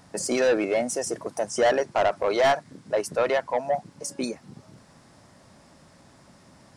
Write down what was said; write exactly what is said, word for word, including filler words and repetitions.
ofrecido evidencias circunstanciales para apoyar la historia como espía.